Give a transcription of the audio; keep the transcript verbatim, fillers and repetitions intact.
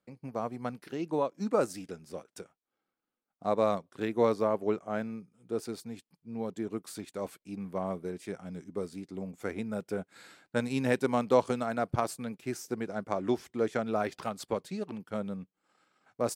Denken war, wie man Gregor übersiedeln sollte. Aber Gregor sah wohl ein, dass es nicht nur die Rücksicht auf ihn war, welche eine Übersiedlung verhinderte, denn ihn hätte man doch in einer passenden Kiste mit ein paar Luftlöchern leicht transportieren können. Was